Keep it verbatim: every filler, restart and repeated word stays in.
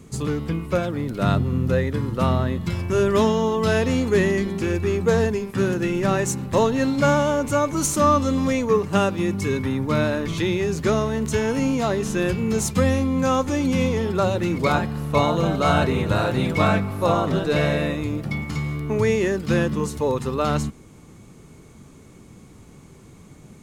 Sloop in fairyland they do lie, they're already rigged to be ready for the ice. All you lads of the Southern, we will have you to beware. She is going to the ice in the spring of the year. Laddie whack, follow laddie, laddie whack, follow day. We had victuals for to last.